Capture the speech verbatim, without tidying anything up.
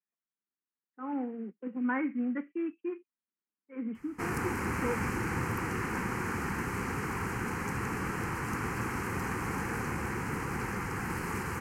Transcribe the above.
Então, coisa mais linda que, que existe no tempo.